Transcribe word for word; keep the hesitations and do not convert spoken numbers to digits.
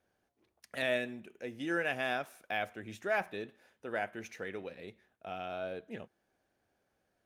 And a year and a half after he's drafted, the Raptors trade away, uh, you know,